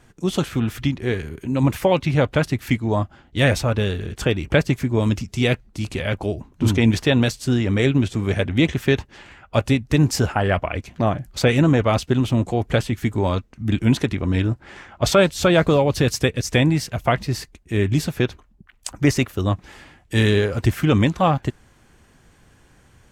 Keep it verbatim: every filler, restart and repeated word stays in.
udtryksfulde, fordi øh, når man får de her plastikfigurer, ja, ja, så er det tre D-plastikfigurer, men de, de, er, de er grå. Du skal mm. investere en masse tid i at male dem, hvis du vil have det virkelig fedt, og det, den tid har jeg bare ikke. Nej. Så jeg ender med bare at spille med sådan nogle grå plastikfigurer, og vil ønske, at de var malet. Og så er, så er jeg gået over til, at, sta- at Standees er faktisk øh, lige så fedt, hvis ikke federe. Øh, og det fylder mindre, det